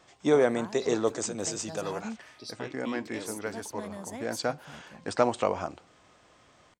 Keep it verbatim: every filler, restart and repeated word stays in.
y obviamente es lo que se necesita lograr. Efectivamente, Edison, gracias por la confianza. Estamos trabajando.